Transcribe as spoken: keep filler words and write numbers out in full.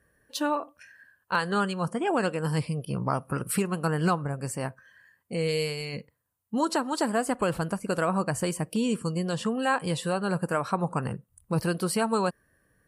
Anónimo, estaría bueno que nos dejen, que firmen con el nombre, aunque sea. Eh, muchas, muchas gracias por el fantástico trabajo que hacéis aquí, difundiendo Joomla y ayudando a los que trabajamos con él. Vuestro entusiasmo y vuestra